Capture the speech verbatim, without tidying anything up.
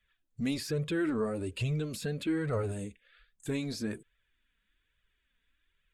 me-centered, or are they kingdom-centered? Are they things that